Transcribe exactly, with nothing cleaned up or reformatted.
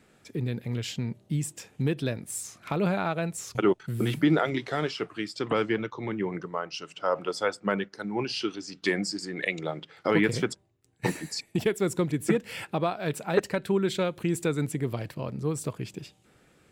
in den englischen East Midlands. Hallo, Herr Ahrens. Hallo. Und ich bin anglikanischer Priester, weil wir eine Kommuniongemeinschaft haben. Das heißt, meine kanonische Residenz ist in England. Aber okay. jetzt wird es kompliziert. Jetzt wird es kompliziert, aber als altkatholischer Priester sind Sie geweiht worden. So ist doch richtig.